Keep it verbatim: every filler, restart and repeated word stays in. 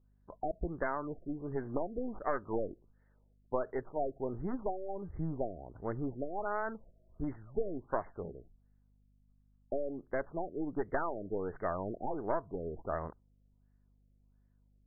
up and down this season. His numbers are great, but it's like when he's on, he's on. When he's not on, he's very frustrating. And that's not really good down on Darius Garland. I love Darius Garland.